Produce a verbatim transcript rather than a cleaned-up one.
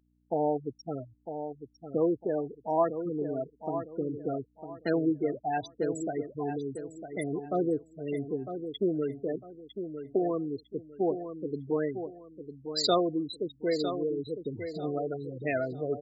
all the time. All the time. Those cells are coming up from stem cells, and we get astrocytomas and other kinds of tumors that form the support for the brain. So these sixth graders really hit them right on the head. I was very